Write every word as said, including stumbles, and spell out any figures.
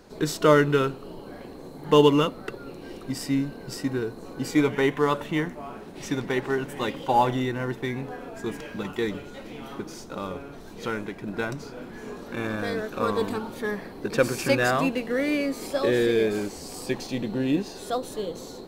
It's starting to bubble up. You see, you see the, you see the vapor up here. You see the vapor. It's like foggy and everything. So it's like getting, it's uh, starting to condense. And um, the temperature. The temperature now. sixty degrees Celsius. Is sixty degrees Celsius.